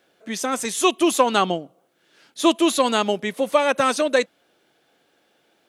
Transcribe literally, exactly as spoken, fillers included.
puissant, c'est surtout son amour. Surtout son amour. Puis il faut faire attention d'être